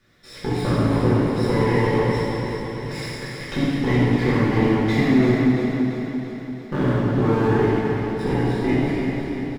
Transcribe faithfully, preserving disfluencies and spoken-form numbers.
keep things from getting too uh, blurry, so to speak.